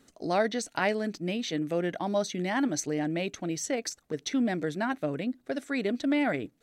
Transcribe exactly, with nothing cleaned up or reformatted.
largest island nation voted almost unanimously on May twenty-sixth, with two members not voting, for the freedom to marry.